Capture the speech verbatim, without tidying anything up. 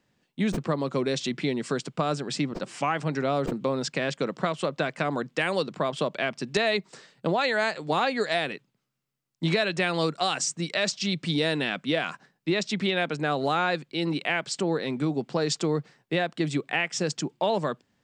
Use the promo code S G P on your first deposit. Receive up to five hundred dollars in bonus cash. Go to prop swap dot com or download the PropSwap app today. And while you're at while you're at it, you got to download us, the S G P N app. Yeah, the S G P N app is now live in the App Store and Google Play Store. The app gives you access to all of our